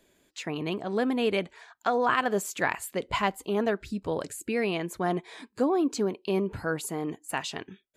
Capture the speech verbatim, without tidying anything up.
Training eliminated a lot of the stress that pets and their people experience when going to an in-person session.